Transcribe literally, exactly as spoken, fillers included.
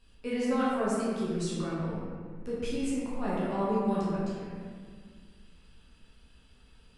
It is not for us innkeepers to grumble, but peace and quiet are all we want about here.